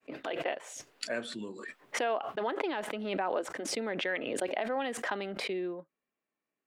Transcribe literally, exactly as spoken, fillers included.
like this. Absolutely. So the one thing I was thinking about was consumer journeys. Like everyone is coming to